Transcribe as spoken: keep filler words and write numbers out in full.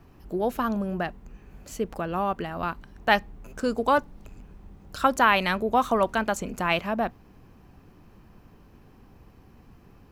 กูก็ฟังมึงแบบสิบกว่ารอบแล้วอะแต่คือกูก็เข้าใจนะกูก็เคารพการตัดสินใจถ้าแบบ